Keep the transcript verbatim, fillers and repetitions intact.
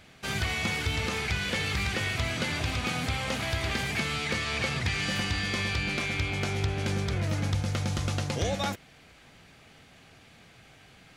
Ober